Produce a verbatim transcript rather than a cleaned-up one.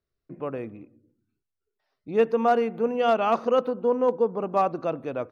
पड़ेगी। ये तुम्हारी दुनिया और आखिरत दोनों को बर्बाद करके रख